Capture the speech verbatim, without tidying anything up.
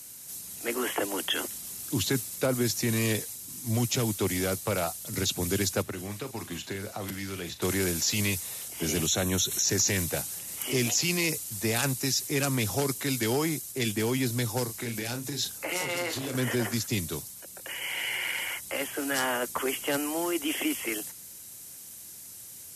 Me gusta mucho. Usted tal vez tiene mucha autoridad para responder esta pregunta porque usted ha vivido la historia del cine desde sí. los años sesenta. Sí. ¿El cine de antes era mejor que el de hoy? ¿El de hoy es mejor que el de antes? Eh... ¿O sencillamente es distinto? Es una cuestión muy difícil.